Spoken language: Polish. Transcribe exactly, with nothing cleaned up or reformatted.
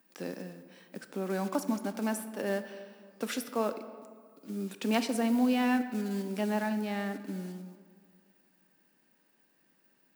eksplorują kosmos. Natomiast to wszystko, czym ja się zajmuję, generalnie